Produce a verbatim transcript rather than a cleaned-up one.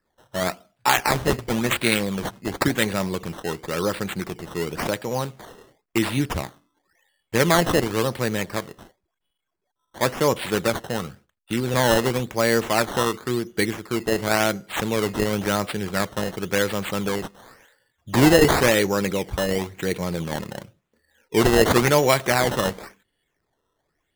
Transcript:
Uh, I, I think in this game, there's two things I'm looking forward to. I referenced Mika before. The second one is Utah. Their mindset is we're going to play man coverage. Clark Phillips is their best corner. He was an all-everything player, five-star recruit, biggest recruit they've had, similar to Jalen Johnson, who's now playing for the Bears on Sundays. Do they say we're going to go play Drake London man-to-man? Or do they say, you know what, guys, like,